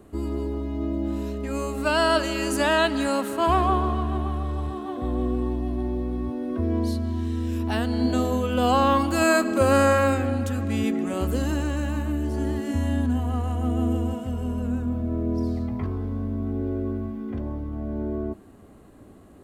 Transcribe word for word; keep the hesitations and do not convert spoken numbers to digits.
Your valleys and your falls, and no longer burn to be brothers in arms.